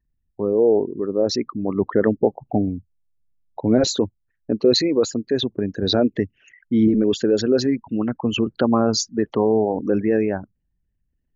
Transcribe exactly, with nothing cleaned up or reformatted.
puedo, ¿verdad? Así como lucrar un poco con, con esto. Entonces sí, bastante súper interesante. Y me gustaría hacerlo así como una consulta más de todo del día a día.